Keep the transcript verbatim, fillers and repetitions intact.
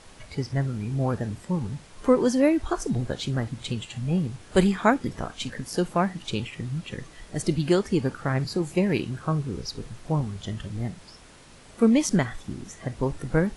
his memory more than the former, for it was very possible that she might have changed her name, but he hardly thought she could so far have changed her nature as to be guilty of a crime so very incongruous with her former gentle manners. For Miss Matthews had both the birth